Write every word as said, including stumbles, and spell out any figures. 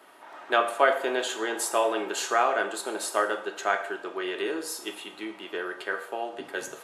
Now before I finish reinstalling the shroud, I'm just going to start up the tractor the way it is. If you do, be very careful because the